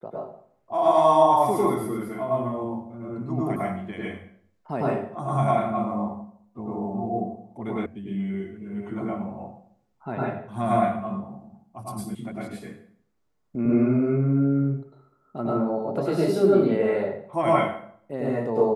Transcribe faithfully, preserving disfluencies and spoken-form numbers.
か。ああ、そうです、そうです。あの、どこかにいて、はい。はい、あの、もう、これだっていう果物を、はい。はい、あの、集めてきたりして。うーん。あの、私、シドニーで、はい。えっと、